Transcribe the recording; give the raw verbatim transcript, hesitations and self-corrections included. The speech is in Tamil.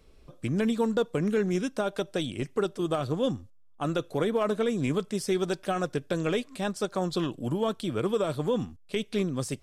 பின்னணி கொண்ட பெண்கள் மீது தாக்கத்தை ஏற்படுத்துவதாகவும் அந்த குறைபாடுகளை நிவர்த்தி செய்வதற்கான திட்டங்களை கேன்சர் கவுன்சில் உருவாக்கி வருவதாகவும் கெய்ட்லின் வசிக்